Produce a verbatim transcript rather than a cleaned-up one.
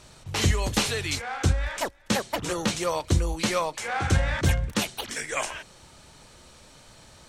New York City. New York, New York. New York.